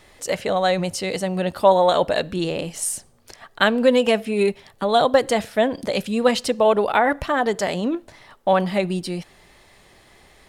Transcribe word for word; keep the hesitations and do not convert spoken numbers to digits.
if you'll allow me to, is I'm going to call a little bit of B S. I'm going to give you a little bit different, that if you wish to borrow our paradigm on how we do,